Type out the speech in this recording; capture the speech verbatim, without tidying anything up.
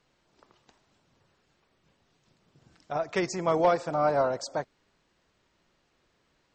Uh, Katie, my wife, and I are expecting